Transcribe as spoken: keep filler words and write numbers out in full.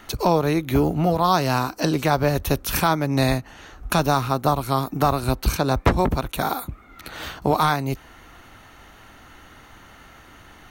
أوريغ مورايا القابات خامنة قداها درغة درغة خلب هوبركا وآني